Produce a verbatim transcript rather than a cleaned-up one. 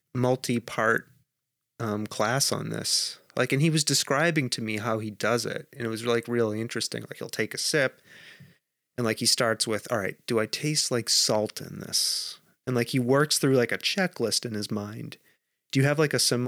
multi-part um, class on this. Like, and he was describing to me how he does it. And it was like really interesting. Like he'll take a sip and like he starts with, all right, do I taste like salt in this? And like he works through like a checklist in his mind. Do you have like a sim